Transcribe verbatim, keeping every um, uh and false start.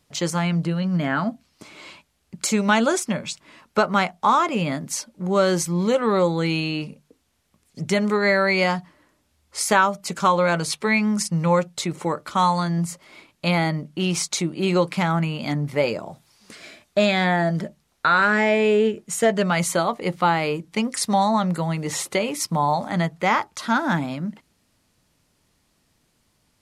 as I am doing now, to my listeners. But my audience was literally Denver area, south to Colorado Springs, north to Fort Collins, and east to Eagle County and Vail. And I said to myself, if I think small, I'm going to stay small. And at that time,